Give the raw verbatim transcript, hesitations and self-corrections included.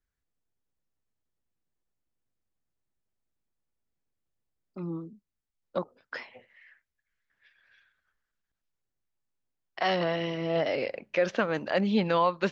مم. اوكي. آه... كارثة من انهي نوع بس؟